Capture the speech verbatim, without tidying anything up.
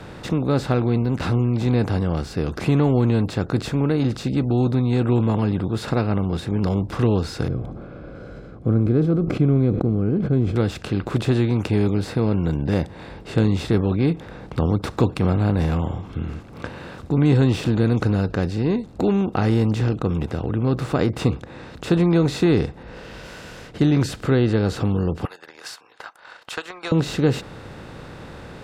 친구가 살고 있는 강진에 다녀왔어요. 귀농 오 년 차. 그 친구는 일찍이 모든 이의 로망을 이루고 살아가는 모습이 너무 부러웠어요. 오는 길에 저도 귀농의 꿈을 현실화시킬 구체적인 계획을 세웠는데 현실의 복이 너무 두껍기만 하네요. 음. 꿈이 현실되는 그날까지 꿈 아이엔지 할 겁니다. 우리 모두 파이팅. 최준경 씨 힐링 스프레이 제가 선물로 보내드리겠습니다. 최준경 씨가